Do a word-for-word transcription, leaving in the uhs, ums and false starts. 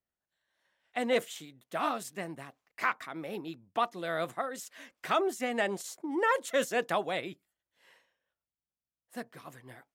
And if she does, then that cockamamie butler of hers comes in and snatches it away. The governor